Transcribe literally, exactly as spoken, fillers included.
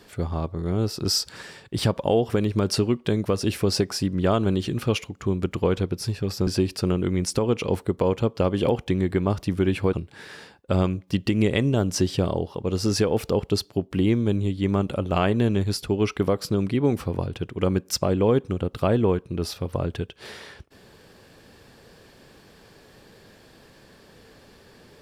für habe. Gell? Es ist, ich habe auch, wenn ich mal zurückdenke, was ich vor sechs, sieben Jahren, wenn ich Infrastrukturen betreut habe, jetzt nicht aus der Sicht, sondern irgendwie ein Storage aufgebaut habe, da habe ich auch Dinge gemacht, die würde ich heute ähm, die Dinge ändern sich ja auch, aber das ist ja oft auch das Problem, wenn hier jemand alleine eine historisch gewachsene Umgebung verwaltet oder mit zwei Leuten oder drei Leuten das verwaltet.